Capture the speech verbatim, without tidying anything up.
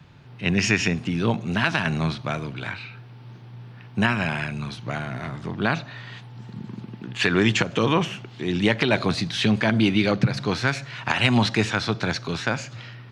En ese sentido, nada nos va a doblar. Nada nos va a doblar. Se lo he dicho a todos, el día que la Constitución cambie y diga otras cosas, haremos que esas otras cosas